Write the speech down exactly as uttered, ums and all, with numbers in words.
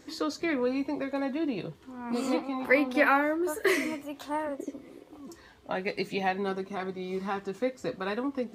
You're so scared. What do you think they're gonna do to you? you Break your arms? I get, if you had another cavity, you'd have to fix it. But I don't think